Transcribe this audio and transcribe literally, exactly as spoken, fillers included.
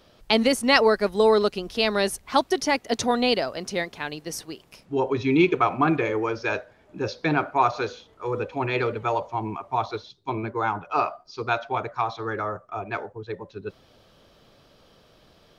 And this network of lower-looking cameras helped detect a tornado in Tarrant County this week. What was unique about Monday was that the spin-up process or the tornado developed from a process from the ground up. So that's why the CASA radar uh, network was able to detect.